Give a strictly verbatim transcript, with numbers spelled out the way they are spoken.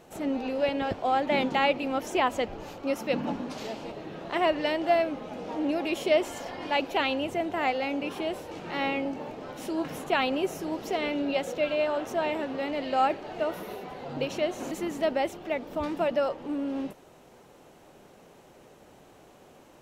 In Blue and all the entire team of Siyasat newspaper. I have learned the new dishes like Chinese and Thailand dishes and soups, Chinese soups, and yesterday also I have learned a lot of dishes. This is the best platform for the um,